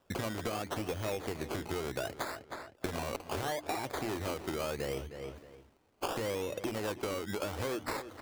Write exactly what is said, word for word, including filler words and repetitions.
It comes down to the health of the computer guy. You know, how actually healthy are they? So, you know, like the, the Hertz